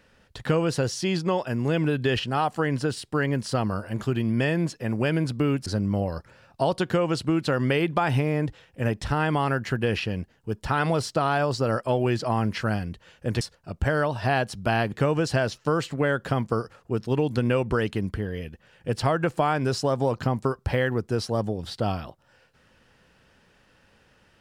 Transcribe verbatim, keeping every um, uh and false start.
Tecovas has seasonal and limited edition offerings this spring and summer, including men's and women's boots and more. All Tecovas boots are made by hand in a time-honored tradition with timeless styles that are always on trend. And to apparel, hats, bags, Tecovas has first wear comfort with little to no break-in period. It's hard to find this level of comfort paired with this level of style.